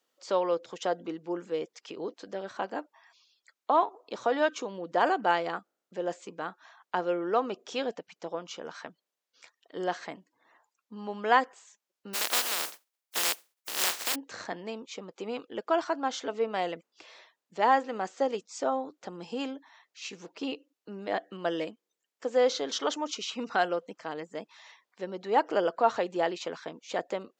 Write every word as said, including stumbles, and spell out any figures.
ליצור לו תחושת בלבול ותקיעות דרך אגב, או יכול להיות שהוא מודע לבעיה ולסיבה, אבל הוא לא מכיר את הפתרון שלכם. לכן, מומלץ להכין תכנים שמתאימים לכל אחד מהשלבים האלה, ואז למעשה ליצור תמהיל שיווקי מלא, כזה של שלוש מאות ושישים מעלות נקרא לזה, ומדויק ללקוח האידיאלי שלכם, שאתם